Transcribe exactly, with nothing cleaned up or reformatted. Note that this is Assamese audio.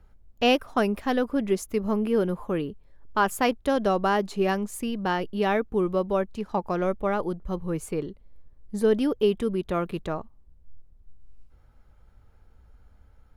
এক সংখ্যালঘু দৃষ্টিভংগী অনুসৰি, পাশ্চাত্য দবা ঝিয়াংছি বা ইয়াৰ পূৰ্বৱৰ্তীসকলৰ পৰা উদ্ভৱ হৈছিল, যদিও এইটো বিতৰ্কিত।